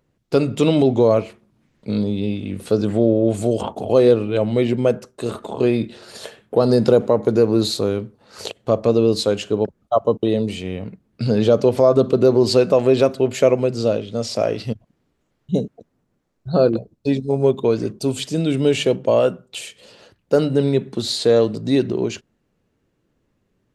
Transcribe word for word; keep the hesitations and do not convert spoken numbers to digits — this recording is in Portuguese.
tanto no meu lugar, e fazer, vou, vou recorrer, é o mesmo método que recorri quando entrei para a P W C, para a P W C, desculpa, para a P M G. Já estou a falar da P W C, talvez já estou a puxar o meu desejo, não sei. Olha, diz-me uma coisa, estou vestindo os meus sapatos, tanto na minha posição de dia de hoje.